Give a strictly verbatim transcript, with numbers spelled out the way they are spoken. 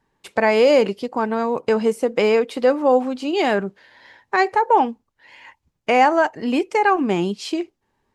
Pra ele que quando eu, eu receber eu te devolvo o dinheiro. Aí tá bom. Ela literalmente